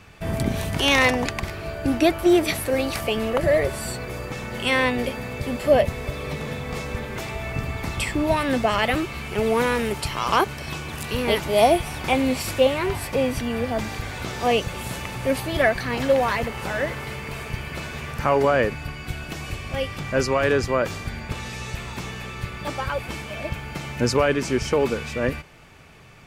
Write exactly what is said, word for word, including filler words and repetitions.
And you get these three fingers, and you put two on the bottom and one on the top. And, like this? And the stance is you have, like, your feet are kind of wide apart. How wide? Like. As wide as what? About this. As wide as your shoulders, right?